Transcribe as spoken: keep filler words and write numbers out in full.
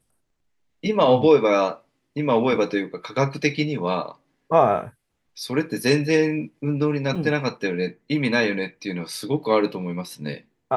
今思えば、今思えばというか科学的には、はそれって全然運動にい。なってうん。なかったよね、意味ないよねっていうのはすごくあると思いますね。